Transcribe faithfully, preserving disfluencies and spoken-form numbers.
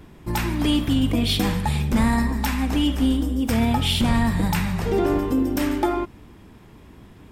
哪里比得上，哪里比得上。